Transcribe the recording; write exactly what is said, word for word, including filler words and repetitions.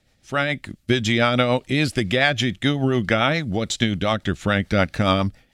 Frank Viggiano is the gadget guru guy. what's new doctor frank dot com.